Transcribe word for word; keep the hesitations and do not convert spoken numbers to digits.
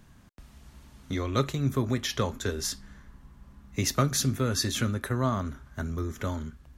You're looking for witch doctors. He spoke some verses from the Quran and moved on.